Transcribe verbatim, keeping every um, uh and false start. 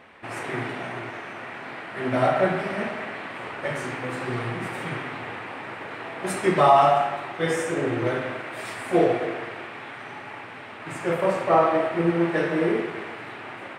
straight line, and darker है x equals to minus three। उसके बाद क्वेश्चन नंबर फोर, इसका फर्स्ट पार्ट देखते हैं, कहते हैं